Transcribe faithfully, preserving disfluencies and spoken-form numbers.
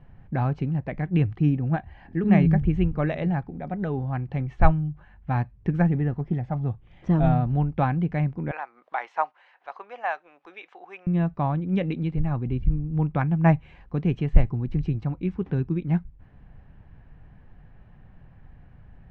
Đó chính là tại các điểm thi, đúng không ạ? Lúc này các thí sinh có lẽ là cũng đã bắt đầu hoàn thành xong, và thực ra thì bây giờ có khi là xong rồi. Dạ ờ, môn toán thì các em cũng đã làm bài xong. Và không biết là quý vị phụ huynh có những nhận định như thế nào về đề thi môn toán năm nay, có thể chia sẻ cùng với chương trình trong ít phút tới quý vị nhé.